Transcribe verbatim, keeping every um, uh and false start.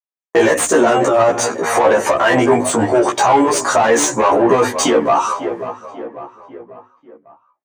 Der letzte Landrat vor der Vereinigung zum Hochtaunuskreis war Rudolf Thierbach.